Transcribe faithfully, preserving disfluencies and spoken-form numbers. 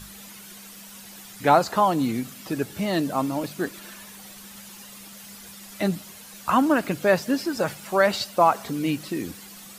God is calling you to depend on the Holy Spirit. And I'm going to confess, this is a fresh thought to me too.